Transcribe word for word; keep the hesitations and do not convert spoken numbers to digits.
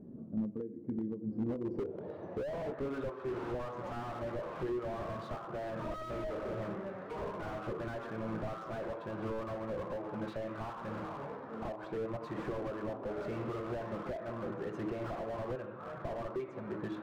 and I believe it could be Robinson level too. Yeah, good enough to one at a time. They got through on, on Saturday and I think that um, uh, took the nice thing on the dad tonight watching the draw, knowing that we're both in the same half, and obviously I'm not too sure whether they want both teams, but again, I'm getting them, it's a game that I want to win them, I want to beat them because